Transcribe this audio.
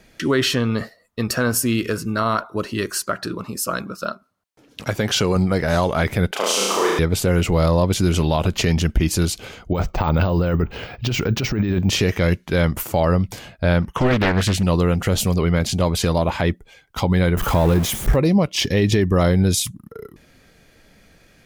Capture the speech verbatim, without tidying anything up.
situation in Tennessee is not what he expected when he signed with them. I think so, and like I, I kind of touched on Corey Davis there as well. Obviously, there's a lot of changing pieces with Tannehill there, but it just it just really didn't shake out um, for him. Um, Corey Davis is another interesting one that we mentioned. Obviously, a lot of hype coming out of college. Pretty much A J Brown is